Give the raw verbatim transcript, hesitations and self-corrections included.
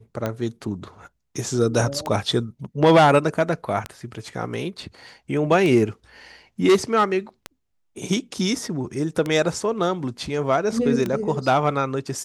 pra ver tudo. Esses andares dos quartos, tinha uma varanda cada quarto, assim, praticamente, e um banheiro. E esse meu amigo, riquíssimo, ele também era sonâmbulo, tinha várias coisas. Meu Ele Deus. acordava na noite